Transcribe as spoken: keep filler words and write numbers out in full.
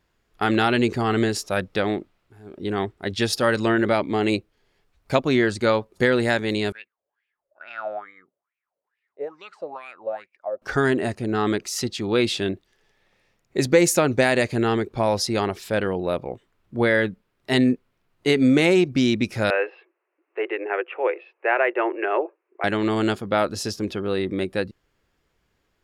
I'm not an economist. I don't, you know, I just started learning about money a couple years ago, barely have any of it. It looks a lot like our current economic situation is based on bad economic policy on a federal level, where, and it may be because they didn't have a choice. That I don't know. I don't know enough about the system to really make that